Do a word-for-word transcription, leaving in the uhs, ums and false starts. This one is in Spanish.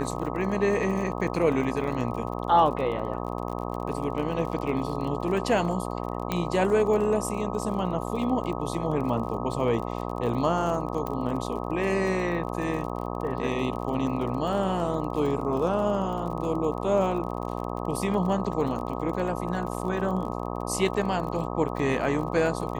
El Super Primer es, es, es petróleo, literalmente. Ah, ok, ya, ya. El Super Primer es petróleo. Entonces nosotros lo echamos y ya luego en la siguiente semana fuimos y pusimos el manto. Vos sabéis, el manto con el soplete, sí, sí. Eh, ir poniendo el manto, ir rodándolo, tal. Pusimos manto por manto. Creo que a la final fueron siete mantos porque hay un pedazo que